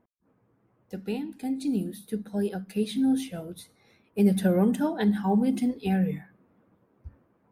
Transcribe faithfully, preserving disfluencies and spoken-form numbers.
The band continues to play occasional shows in the Toronto and Hamilton area.